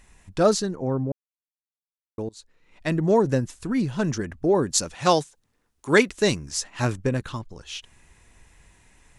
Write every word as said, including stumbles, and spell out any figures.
dozen or more hospitals, and more than three hundred boards of health, great things have been accomplished.